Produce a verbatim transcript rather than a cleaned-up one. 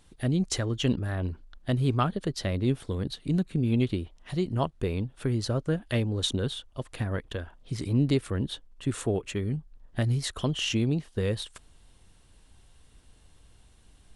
an intelligent man, and he might have attained influence in the community had it not been for his utter aimlessness of character, his indifference to fortune, and his consuming thirst